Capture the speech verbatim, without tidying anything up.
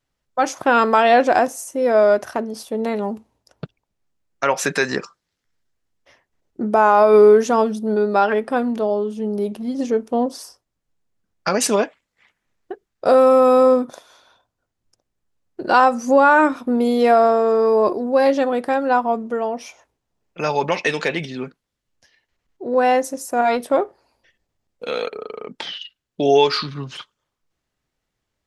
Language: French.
Moi, je ferais un mariage assez euh, traditionnel, hein. Alors, c'est-à-dire? Bah, euh, j'ai envie de me marier quand même dans une église, je pense. Ah oui, c'est vrai? Euh, à voir, mais euh, ouais, j'aimerais quand même la robe blanche. La robe blanche, et donc à l'église, ouais. Ouais, c'est ça. Et toi? Euh, pff, oh, je, je-